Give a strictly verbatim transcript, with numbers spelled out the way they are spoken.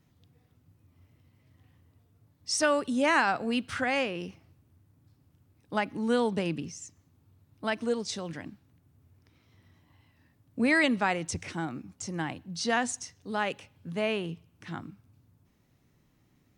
So yeah, we pray like little babies, like little children. We're invited to come tonight, just like they come.